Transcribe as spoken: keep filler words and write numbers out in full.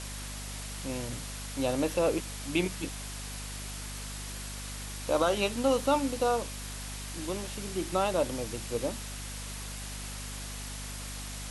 Hmm. Yani mesela üç, bin, ya ben yerinde olsam bir daha bunu bir şekilde ikna ederdim evdekileri.